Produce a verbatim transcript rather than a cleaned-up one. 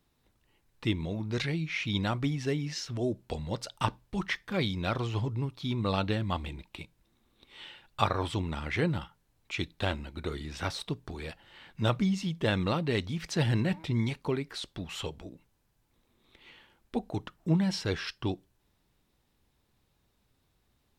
Ty moudřejší nabízejí svou pomoc a počkají na rozhodnutí mladé maminky. A rozumná žena, či ten, kdo ji zastupuje, nabízí té mladé dívce hned několik způsobů. Pokud uneseš tu